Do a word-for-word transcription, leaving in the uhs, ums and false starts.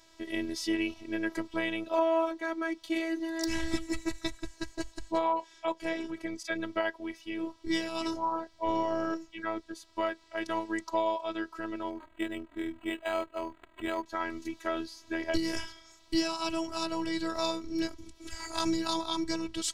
in the city, and then they're complaining, oh, I got my kids. Well, okay, we can send them back with you yeah. if you want, or, you know, just, but I don't recall other criminals getting to get out of jail time because they had... Yeah, yeah, I don't, I don't either. Uh, I mean, I'm, I'm gonna discuss